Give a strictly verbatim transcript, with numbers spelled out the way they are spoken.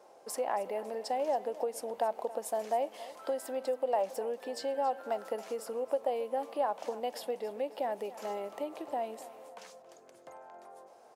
उसे आइडिया मिल जाए। अगर कोई सूट आपको पसंद आए तो इस वीडियो को लाइक ज़रूर कीजिएगा और कमेंट करके ज़रूर बताइएगा कि आपको नेक्स्ट वीडियो में क्या देखना है। Thank you guys.